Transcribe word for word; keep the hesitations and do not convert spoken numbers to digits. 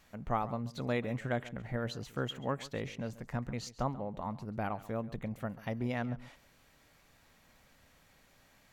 and problems delayed introduction of Harris's first workstation as the company stumbled onto the battlefield to confront I B M